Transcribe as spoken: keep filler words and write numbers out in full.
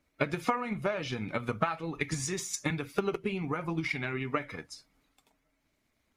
A differing version of the battle exists in the Philippine Revolutionary records.